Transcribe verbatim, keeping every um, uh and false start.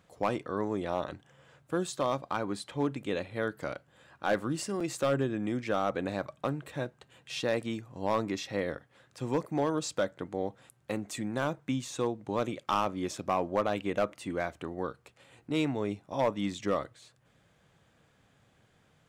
quite early on. First off, I was told to get a haircut. I've recently started a new job and I have unkempt, shaggy, longish hair. To look more respectable and to not be so bloody obvious about what I get up to after work, namely all these drugs.